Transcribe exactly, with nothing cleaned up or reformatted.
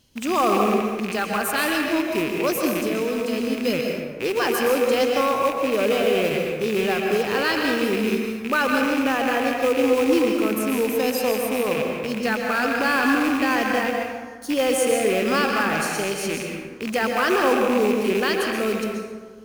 Lójú ọ̀run, ìjàpá sáré gòkè, ó sì jẹ oúnjẹ níbẹ̀. Nígbà tí ó jẹ tán, ó pe ọ̀rẹ́ rẹ̀ èèrà pé, arábìnrin mi, gbá mi mú dáadáa nítorí mo ní nǹkan tí mo fẹ́ sọ fún ọ. Ìjàpá gbá a mú dáadáa kí ẹsẹ̀ rẹ̀ má bàa ṣẹ̀ṣẹ̀. Ìjàpá náà gun òkè láti lọ jẹ